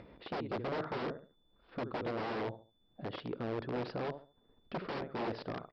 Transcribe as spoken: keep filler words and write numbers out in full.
She needed her heart for good and all, as she owned to herself, to Frank Greystock.